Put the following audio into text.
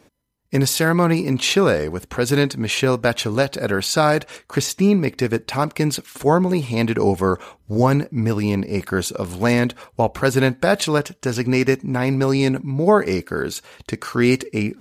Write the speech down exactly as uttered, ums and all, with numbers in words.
In a ceremony in Chile with President Michelle Bachelet at her side, Christine McDivitt Tompkins formally handed over one million acres of land, while President Bachelet designated nine million more acres to create a